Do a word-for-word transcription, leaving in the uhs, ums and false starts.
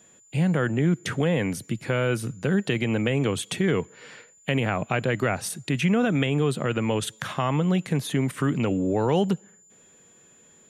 and our new twins because they're digging the mangoes too. Anyhow, I digress. Did you know that mangoes are the most commonly consumed fruit in the world?